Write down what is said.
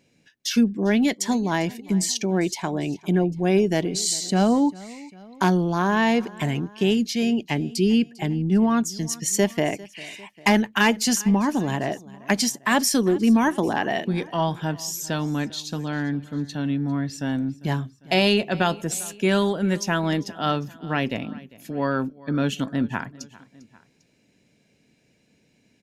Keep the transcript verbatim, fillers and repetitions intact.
to bring it to life in storytelling in a way that is so alive and engaging and deep and nuanced and specific. And I just marvel at it. I just absolutely marvel at it. We all have so much to learn from Toni Morrison. Yeah. A, about the skill and the talent of writing for emotional impact.